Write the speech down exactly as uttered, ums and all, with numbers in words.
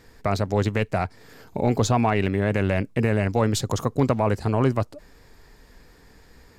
päänsä voisi vetää. Onko sama ilmiö edelleen, edelleen voimissa, koska kuntavaalithan olivat